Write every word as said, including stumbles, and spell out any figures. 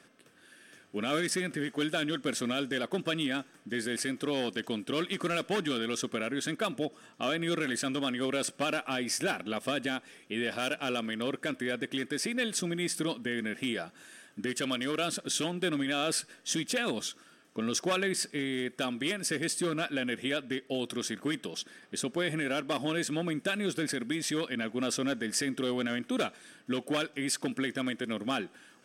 Una vez se identificó el daño, el personal de la compañía, desde el centro de control y con el apoyo de los operarios en campo, ha venido realizando maniobras para aislar la falla y dejar a la menor cantidad de clientes sin el suministro de energía. Dichas maniobras son denominadas switcheos, con los cuales eh, también se gestiona la energía de otros circuitos. Eso puede generar bajones momentáneos del servicio en algunas zonas del centro de Buenaventura, lo cual es completamente normal.